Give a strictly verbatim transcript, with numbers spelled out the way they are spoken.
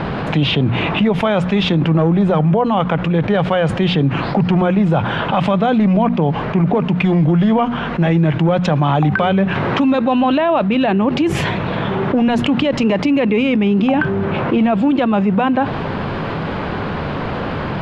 station. Hiyo fire station tunauliza mbona wakatuletea fire station kutumaliza? Afadhali moto tulikuwa tukiunguliwa na inatuacha mahali pale. Tumebomolewa bila notice. Unastukia tingatinga ndio hiyo imeingia, inavunja mavibanda.